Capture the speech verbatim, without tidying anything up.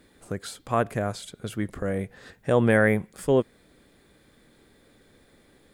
podcast as we pray. Hail Mary, full of